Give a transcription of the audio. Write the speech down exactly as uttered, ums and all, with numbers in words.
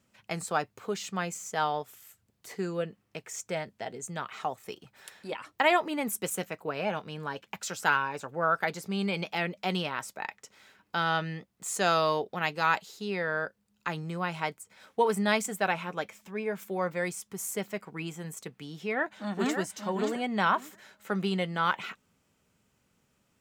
And so I push myself to an extent that is not healthy. Yeah. And I don't mean in a specific way. I don't mean like exercise or work. I just mean in, in any aspect. Um, so when I got here, I knew I had, what was nice is that I had like three or four very specific reasons to be here, mm-hmm. which was totally mm-hmm. enough from being a not